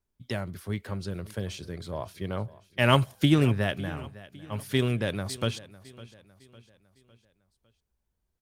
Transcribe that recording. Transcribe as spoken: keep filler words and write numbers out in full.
down before he comes in and finishes things off, you know? And I'm feeling that now. I'm feeling that now, especially